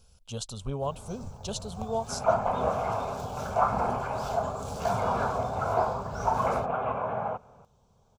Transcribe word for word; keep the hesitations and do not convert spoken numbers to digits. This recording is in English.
Just as we want food, just as we want sleep.